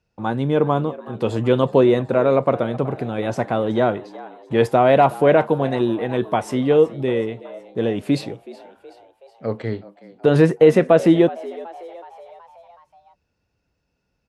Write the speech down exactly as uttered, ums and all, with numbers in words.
mamá ni mi hermano, entonces yo no podía entrar al apartamento porque no había sacado llaves. Yo estaba era afuera como en el, en el pasillo de, del edificio. Ok. Entonces ese pasillo